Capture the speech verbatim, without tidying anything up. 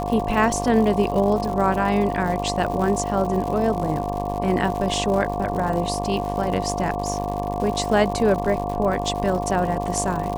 He passed under the old wrought-iron arch that once held an oil lamp, and up a short but rather steep flight of steps, which led to a brick porch built out at the side.